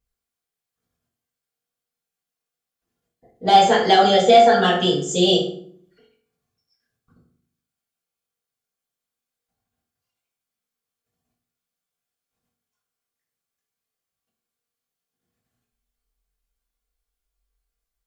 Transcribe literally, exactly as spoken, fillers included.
La, de San- la Universidad de San Martín, sí.